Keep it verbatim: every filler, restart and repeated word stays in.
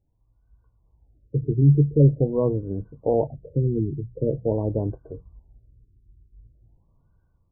It is easy place of residence or a commune is kept for identity.